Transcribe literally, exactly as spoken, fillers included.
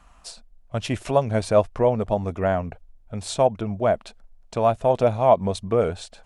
and she flung herself prone upon the ground, and sobbed and wept till I thought her heart must burst.